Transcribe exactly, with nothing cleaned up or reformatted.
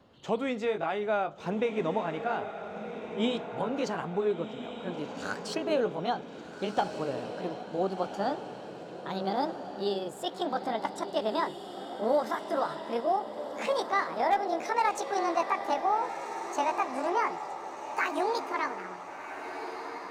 저도 이제 나이가 반백이 넘어가니까 이 먼 게 잘 안 보이거든요. 그런데 칠 배율로 보면 일단 보여요. 그리고 모드 버튼 아니면은 이 세킹 버튼을 딱 찾게 되면 오, 싹 들어와. 그리고 크니까 여러분 지금 카메라 찍고 있는데 딱 대고 제가 딱 누르면 딱 육 미터라고 나와요.